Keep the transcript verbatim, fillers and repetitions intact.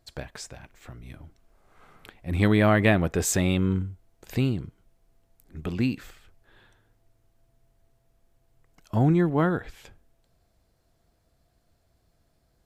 expects that from you. And here we are again with the same theme, belief. Own your worth.